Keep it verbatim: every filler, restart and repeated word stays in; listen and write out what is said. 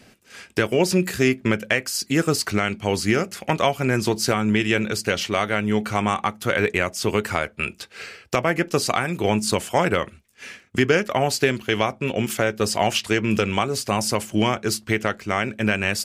Der Rosenkrieg mit Ex Iris Klein pausiert und auch in den sozialen Medien ist der Schlager-Newcomer aktuell eher zurückhaltend. Dabei gibt es einen Grund zur Freude. Wie Bild aus dem privaten Umfeld des aufstrebenden Malle-Stars erfuhr, ist Peter Klein in der nächsten